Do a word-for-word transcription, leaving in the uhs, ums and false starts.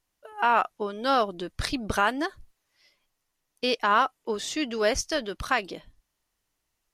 à au nord de Příbram et à au sud-ouest de Prague.